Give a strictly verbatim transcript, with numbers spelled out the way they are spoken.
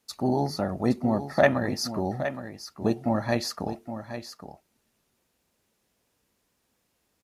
Schools are Wigmore Primary School, Wigmore High School, Wigmore High School.